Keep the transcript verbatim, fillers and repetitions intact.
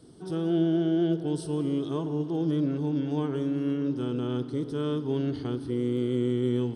تنقص الأرض منهم وعندنا كتاب حفيظ